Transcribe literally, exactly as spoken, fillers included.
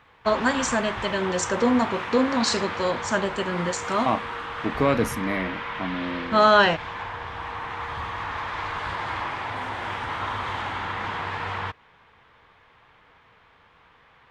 あ、何されてるんですか？どんなこと、どんなお仕事されてるんですか？あ、僕はですね、あの、はい。